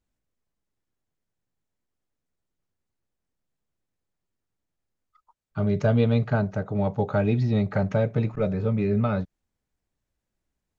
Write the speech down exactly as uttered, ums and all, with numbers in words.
A mí también me encanta, como Apocalipsis, me encanta ver películas de zombies. Es más,